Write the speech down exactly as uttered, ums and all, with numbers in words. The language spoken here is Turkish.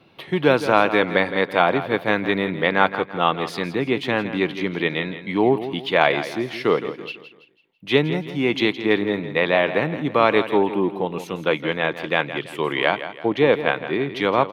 Hüdazade Mehmet Arif Efendi'nin Menakıb-namesinde geçen bir cimrinin yoğurt hikayesi şöyledir. Cennet yiyeceklerinin nelerden ibaret olduğu konusunda yöneltilen bir soruya, Hoca Efendi cevap